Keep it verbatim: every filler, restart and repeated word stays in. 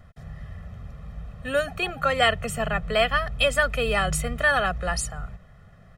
L'últim collar que s'arreplega és el que hi ha al centre de la plaça.